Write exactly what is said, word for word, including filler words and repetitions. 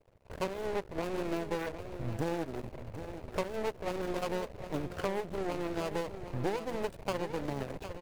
praying with one another daily, praying with one another, encouraging one another, building this part of the marriage.